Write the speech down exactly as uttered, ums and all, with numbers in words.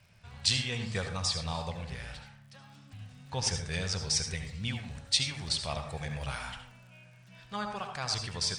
Dia Internacional da Mulher. Com certeza você tem mil motivos para comemorar. Não é por acaso que você